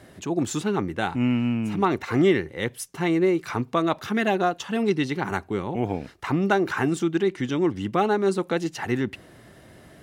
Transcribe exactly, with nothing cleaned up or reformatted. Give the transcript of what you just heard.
조금 수상합니다. 음. 사망 당일 앱스타인의 감방 앞 카메라가 촬영이 되지가 않았고요. 오호. 담당 간수들의 규정을 위반하면서까지 자리를